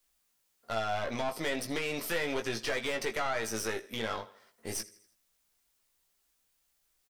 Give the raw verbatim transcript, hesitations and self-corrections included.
Uh, Mothman's main thing with his gigantic eyes is that, you know, his